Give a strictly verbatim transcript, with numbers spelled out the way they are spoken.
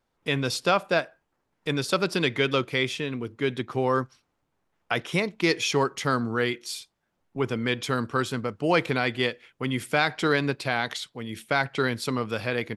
in the stuff that, in the stuff that's in a good location with good decor, I can't get short-term rates with a midterm person, but boy, can I get, when you factor in the tax, when you factor in some of the headache and